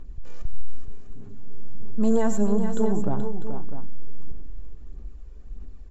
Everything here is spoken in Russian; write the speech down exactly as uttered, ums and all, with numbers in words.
Меня зовут Дура.